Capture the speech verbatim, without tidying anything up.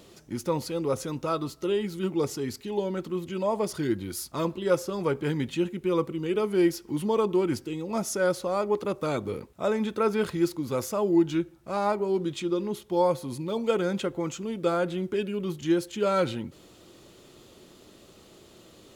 Estão sendo assentados três vírgula seis quilômetros de novas redes. A ampliação vai permitir que, pela primeira vez, os moradores tenham acesso à água tratada. Além de trazer riscos à saúde, a água obtida nos poços não garante a continuidade em períodos de estiagem.